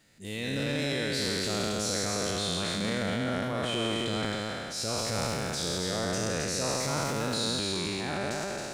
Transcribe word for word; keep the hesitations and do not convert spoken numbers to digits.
In the many years of time with psychologist Mike Mayer, I'm not quite sure we talked self-confidence where we are today. Self-confidence, do we have it?